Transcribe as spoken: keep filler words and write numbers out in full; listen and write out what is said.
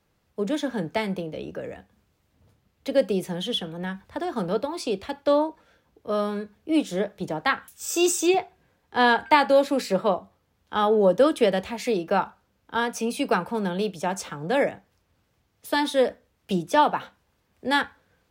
我就是很淡定的一个人。这个底层是什么呢？他对很多东西他都嗯阈值比较大。七夕呃大多数时候啊、呃，我都觉得他是一个啊、呃、情绪管控能力比较强的人，算是比较吧。那